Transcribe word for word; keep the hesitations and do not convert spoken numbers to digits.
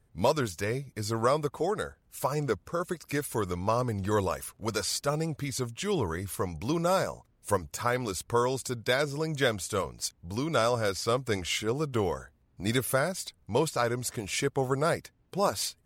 Mother's Day is around the corner. Find the perfect gift for the mom in your life with a stunning piece of jewelry from Blue Nile. From timeless pearls to dazzling gemstones, Blue Nile has something she'll adore. Need it fast? Most items can ship overnight. Plus,